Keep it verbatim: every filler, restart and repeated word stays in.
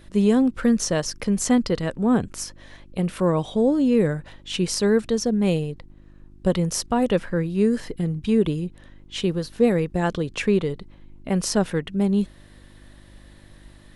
The young princess consented at once, and for a whole year she served as a maid. But in spite of her youth and beauty, she was very badly treated, and suffered many